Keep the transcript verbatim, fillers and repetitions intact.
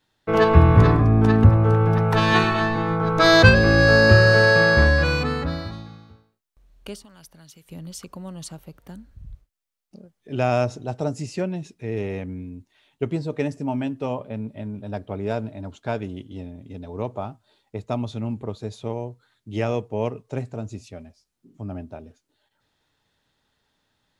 ¿Qué son las transiciones y cómo nos afectan? Las, las transiciones, eh, yo pienso que en este momento, en, en, en la actualidad, en Euskadi y en, y en Europa, estamos en un proceso guiado por tres transiciones fundamentales.